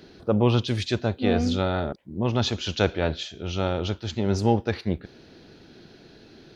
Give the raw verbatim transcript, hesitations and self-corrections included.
No bo rzeczywiście tak jest, mm. że można się przyczepiać, że, że ktoś, nie wiem, złą technikę